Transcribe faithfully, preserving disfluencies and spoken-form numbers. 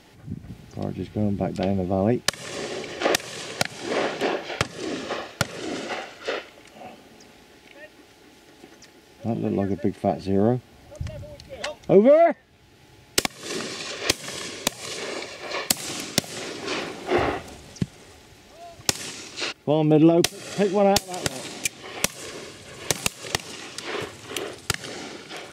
Barge is going back down the valley. That looked like a big fat zero. Over! Come on, mid-low, pick one out of that